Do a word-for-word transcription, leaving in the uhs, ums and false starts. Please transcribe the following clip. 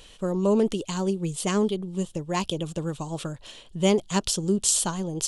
For a moment the alley resounded with the racket of the revolver, then absolute silence